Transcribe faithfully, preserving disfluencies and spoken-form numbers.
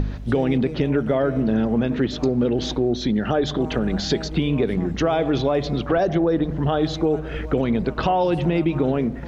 Going into kindergarten, elementary school, middle school, senior high school, turning sixteen, getting your driver's license, graduating from high school, going into college maybe, going